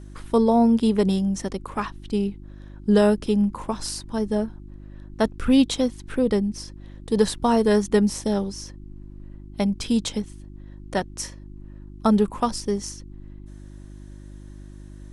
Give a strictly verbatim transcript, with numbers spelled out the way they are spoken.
for long evenings at the crafty, lurking cross-spider that preacheth prudence to the spiders themselves, and teacheth that under crosses